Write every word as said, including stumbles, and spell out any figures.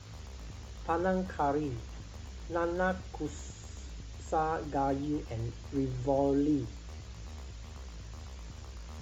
Panang Curry, Nanakusa Gayu and Ravioli